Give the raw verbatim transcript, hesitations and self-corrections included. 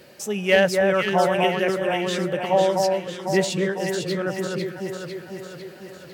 Yes, we are calling it declaration because this year is the two hundred fiftieth.